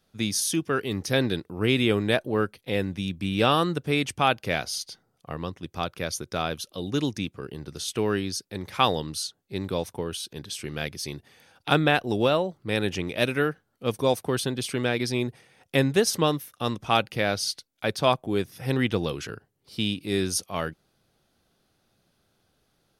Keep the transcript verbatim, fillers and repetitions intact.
The Superintendent Radio Network, and the Beyond the Page podcast, our monthly podcast that dives a little deeper into the stories and columns in Golf Course Industry Magazine. I'm Matt Lowell, managing editor of Golf Course Industry Magazine, and this month on the podcast, I talk with Henry Delosier. He is our